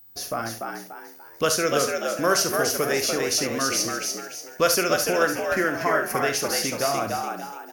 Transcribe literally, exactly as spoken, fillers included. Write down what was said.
It's fine. Blessed are the merciful, for they shall receive mercy. Blessed are the poor and pure in heart, for they shall see God.